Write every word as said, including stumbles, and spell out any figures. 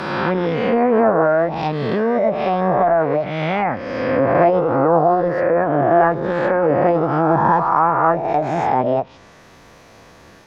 when you hear your word and do the things that are written there. We pray that your Holy Spirit will be our teacher. We pray that you will touch our hearts as we study it.